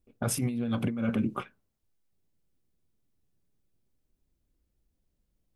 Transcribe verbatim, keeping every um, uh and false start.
así mismo en la primera película.